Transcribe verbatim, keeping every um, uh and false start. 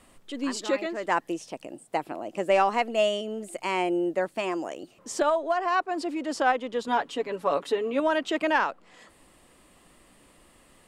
These I'm chickens? going to adopt these chickens, definitely, because they all have names and they're family. So what happens if you decide you're just not chicken folks and you want to chicken out?